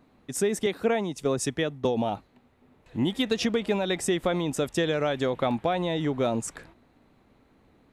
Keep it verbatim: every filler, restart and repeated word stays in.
Полицейских хранить велосипед дома. Никита Чебыкин, Алексей Фоминцев, телерадиокомпания «Юганск».